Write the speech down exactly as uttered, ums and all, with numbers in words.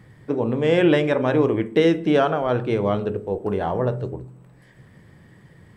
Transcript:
அதுக்கு ஒன்றுமே இல்லைங்கிற மாதிரி ஒரு விட்டேத்தியான வாழ்க்கையை வாழ்ந்துட்டு போகக்கூடிய அவலத்தை கொடுக்கும்.